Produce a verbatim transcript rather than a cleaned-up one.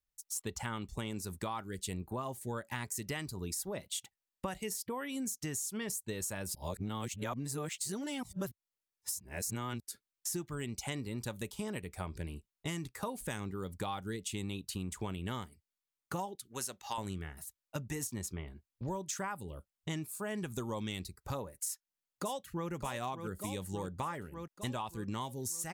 the town plains of Godrich and Guelph were accidentally switched, but historians dismiss this as superintendent of the Canada Company and co-founder of Godrich in eighteen twenty-nine. Galt was a polymath, a businessman, world traveler, and friend of the Romantic poets. Galt wrote a biography of Lord Byron and authored novels